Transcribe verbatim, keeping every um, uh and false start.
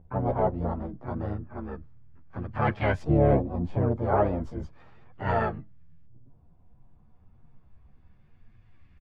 I'm going to have you on the, on the, on the, on the podcast here and, and share with the audiences. Um,